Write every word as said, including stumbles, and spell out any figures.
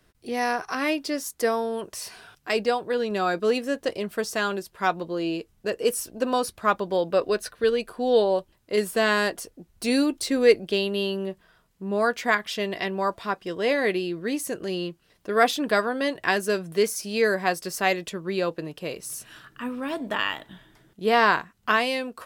Yeah, I just don't... I don't really know. I believe that the infrasound is probably... that it's the most probable, but what's really cool is that due to it gaining more traction and more popularity recently, the Russian government, as of this year, has decided to reopen the case. I read that. Yeah, I am